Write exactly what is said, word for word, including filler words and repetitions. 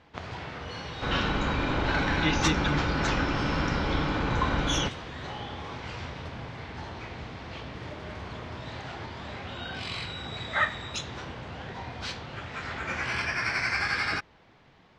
Et c'est tout.